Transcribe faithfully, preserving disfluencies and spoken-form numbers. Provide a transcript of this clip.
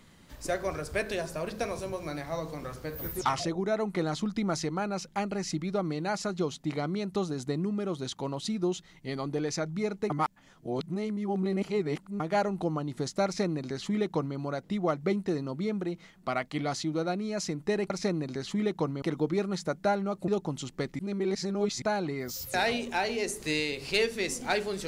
sea con respeto, y hasta ahorita nos hemos manejado con respeto. Aseguraron que en las últimas semanas han recibido amenazas y hostigamientos desde números desconocidos, en donde les advierten pagaron con manifestarse en el desfile conmemorativo al veinte de noviembre para que la ciudadanía se entere en el desfile conmemorativo que el gobierno estatal no ha cumplido con sus peticiones. Hay, hay este jefes, hay funcionarios